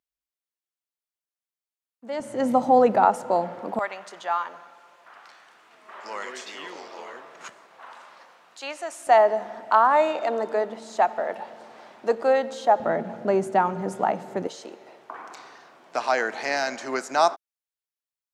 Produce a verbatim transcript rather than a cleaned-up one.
This is the Holy Gospel according to John. Glory to you, Lord. Jesus said, I am the good shepherd. The good shepherd lays down his life for the sheep. The hired hand who is not